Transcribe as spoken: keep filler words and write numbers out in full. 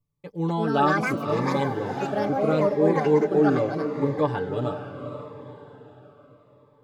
उणो लांब सुतरेन बांदलो उपरांत वयर बोर्ड ओडलो पूण तो हाल्लो ना.